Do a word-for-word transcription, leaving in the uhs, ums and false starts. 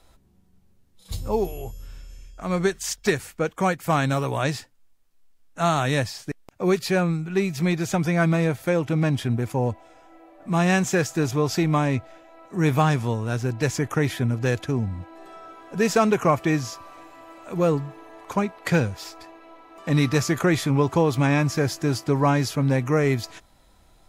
Oh, I'm a bit stiff, but quite fine otherwise. Ah, yes, the, which um, leads me to something I may have failed to mention before. My ancestors will see my revival as a desecration of their tomb. This Undercroft is, well, quite cursed. Any desecration will cause my ancestors to rise from their graves